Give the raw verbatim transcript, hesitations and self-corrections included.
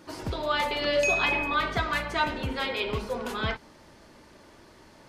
Store ada, so ada macam-macam design and also macam